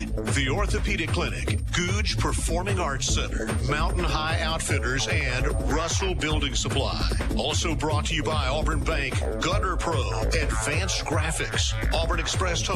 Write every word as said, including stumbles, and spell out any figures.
The Orthopedic Clinic, Googe Performing Arts Center, Mountain High Outfitters, and Russell Building Supply. Also brought to you by Auburn Bank, Gutter Pro, Advanced Graphics, Auburn Express